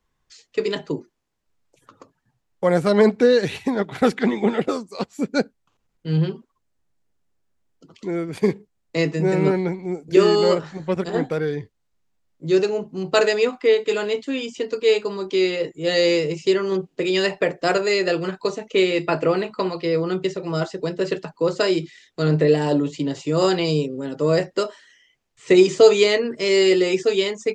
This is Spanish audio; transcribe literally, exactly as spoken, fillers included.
¿Qué opinas tú? Honestamente, no conozco ninguno de los dos. Uh-huh. eh, te no, no, no, yo, sí, no, no puedo hacer ¿eh? comentario ahí. Yo tengo un, un par de amigos que, que lo han hecho y siento que como que eh, hicieron un pequeño despertar de, de algunas cosas, que patrones, como que uno empieza como a darse cuenta de ciertas cosas y bueno, entre las alucinaciones y bueno, todo esto, se hizo bien, eh, le hizo bien